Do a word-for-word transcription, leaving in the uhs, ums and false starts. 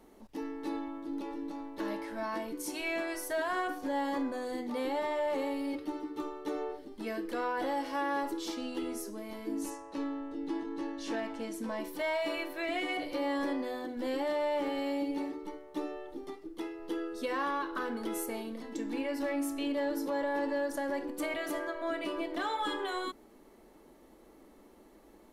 I cry tears of lemonade. You gotta have Cheese Whiz. Shrek is my favorite anime. Yeah, I'm insane. Doritos wearing Speedos, what are those? I like potatoes in the morning and no one knows.